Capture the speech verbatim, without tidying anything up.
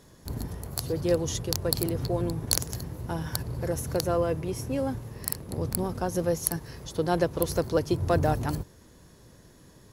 Все девушке по телефону а, рассказала, объяснила. Вот, ну, оказывается, что надо просто платить по датам.